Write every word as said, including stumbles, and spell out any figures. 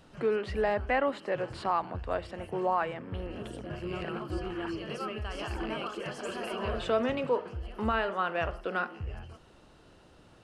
Kyllä silleen perustiedot saa, mutta voisi niinku laajemminkin. Suomi on niinku maailmaan verrattuna